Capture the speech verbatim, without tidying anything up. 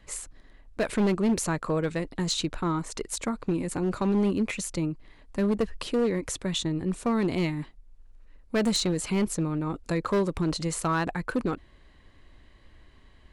But from the glimpse I caught of it as she passed, it struck me as uncommonly interesting, though with a peculiar expression and foreign air. Whether she was handsome or not, though called upon to decide, I could not